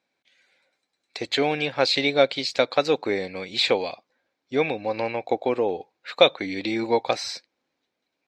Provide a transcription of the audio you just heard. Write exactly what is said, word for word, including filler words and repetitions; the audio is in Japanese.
手帳に走り書きした家族への遺書は、読む者の心を深く揺り動かす。